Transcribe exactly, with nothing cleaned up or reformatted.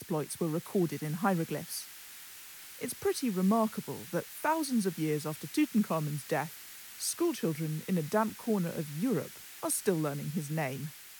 exploits were recorded in hieroglyphs. It's pretty remarkable that thousands of years after Tutankhamun's death, schoolchildren in a damp corner of Europe are still learning his name.